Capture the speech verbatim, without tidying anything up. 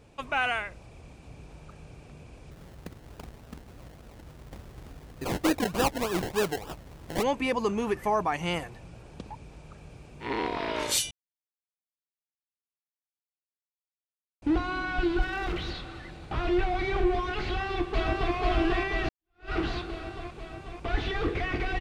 better. This stick will definitely swivel. I won't be able to move it far by hand. My loves, I know you want some from the police, but you can't get